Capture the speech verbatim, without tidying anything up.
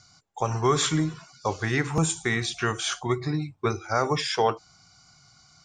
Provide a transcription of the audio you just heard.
Conversely, a wave whose pace drifts quickly will have a short